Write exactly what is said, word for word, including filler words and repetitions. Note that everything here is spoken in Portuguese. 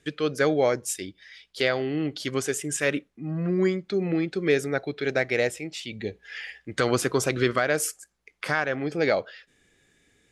de todos é o Odyssey, que é um que você se insere muito, muito mesmo na cultura da Grécia Antiga. Então você consegue ver várias... Cara, é muito legal.